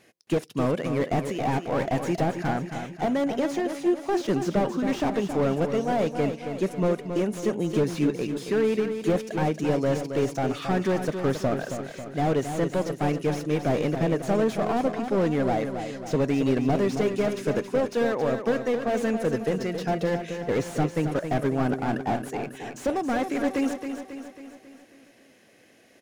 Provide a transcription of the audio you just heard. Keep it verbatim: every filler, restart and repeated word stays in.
gift mode in your Etsy app or Etsy dot com, and then answer a few questions about who you're shopping for and what they like, and gift mode instantly gives you a curated gift idea list based on hundreds of personas. Now it is simple to find gifts made by independent sellers for all the people in your life. So whether you need a Mother's Day gift for the quilter or a birthday present for the vintage hunter, there is something for everyone on Etsy. Some of my favorite things